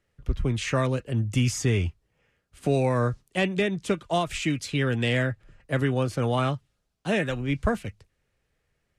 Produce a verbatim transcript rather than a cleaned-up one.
between Charlotte and D C for, and then took offshoots here and there every once in a while. I think that would be perfect.